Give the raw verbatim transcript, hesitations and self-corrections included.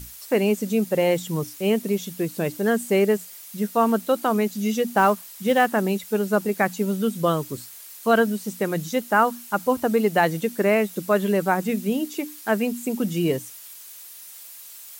Transferência de empréstimos entre instituições financeiras de forma totalmente digital, diretamente pelos aplicativos dos bancos. Fora do sistema digital, a portabilidade de crédito pode levar de vinte a vinte e cinco dias.